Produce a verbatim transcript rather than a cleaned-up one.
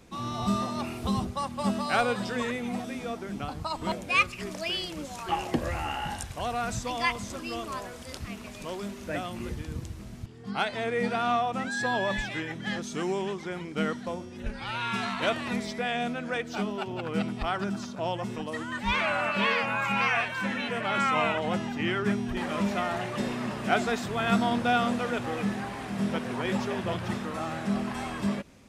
Had a dream the other night. That's clean water. All right. Thought I saw I some runoff flowing down the hill. I eddied out and saw upstream the Sewells in their boat. Efton, Stan, and Rachel and pirates all afloat. And then I saw a tear in Peanut's eye as they swam on down the river. But Rachel, don't you cry.